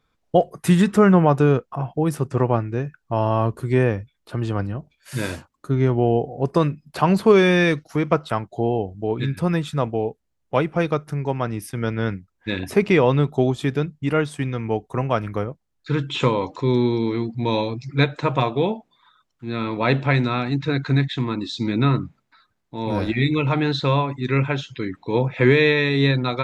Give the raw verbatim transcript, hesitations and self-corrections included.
어, 디지털 노마드, 아, 어디서 들어봤는데? 아, 그게, 잠시만요. 네, 그게 뭐, 어떤 장소에 구애받지 않고, 뭐, 네, 인터넷이나 뭐, 와이파이 같은 것만 있으면은, 네. 세계 어느 곳이든 일할 수 있는 뭐, 그런 거 아닌가요? 그렇죠. 그, 뭐, 랩탑하고 그냥 와이파이나 인터넷 커넥션만 있으면은, 어, 네. 여행을 하면서 일을 할 수도 있고, 해외에